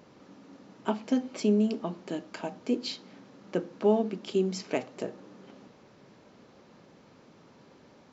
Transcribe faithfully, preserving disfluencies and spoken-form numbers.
After thinning of the cartilage, the ball becomes flattened.